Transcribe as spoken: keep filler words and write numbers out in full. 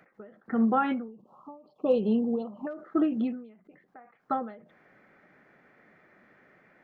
but combined with hard training will hopefully give me a six-pack stomach.